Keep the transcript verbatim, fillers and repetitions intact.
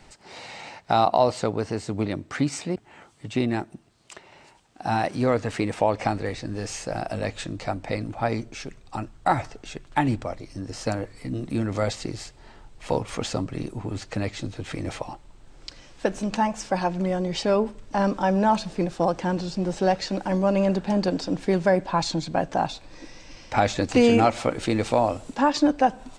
Uh, also with us is William Priestley. Regina, uh, you're the Fianna Fáil candidate in this uh, election campaign. Why should, on earth should anybody in the Senate, in universities vote for somebody whose connections with Fianna Fáil? Vincent, thanks for having me on your show. Um, I'm not a Fianna Fáil candidate in this election. I'm running independent and feel very passionate about that. Passionate the that you're not for Fianna Fáil? Passionate that